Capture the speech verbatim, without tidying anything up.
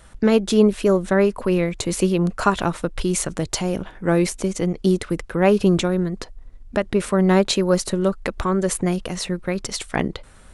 made Jean feel very queer to see him cut off a piece of the tail, roast it, and eat with great enjoyment. But before night she was to look upon the snake as her greatest friend.